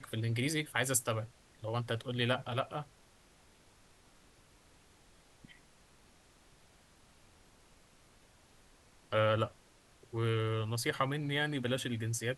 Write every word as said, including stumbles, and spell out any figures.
في الانجليزي، فعايز استبعد. لو انت تقول لي لا لا. آه لا. ونصيحة مني يعني بلاش الجنسيات